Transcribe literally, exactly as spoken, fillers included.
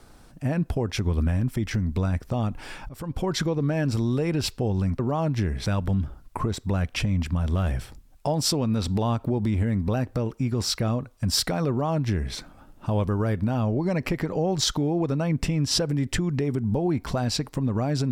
And Portugal the Man featuring Black Thought from Portugal the Man's latest full-length Rogers album, Chris Black Changed My Life. Also in this block, we'll be hearing Black Belt Eagle Scout and Skylar Rogers. However, right now, we're going to kick it old school with a nineteen seventy-two David Bowie classic from the Rise and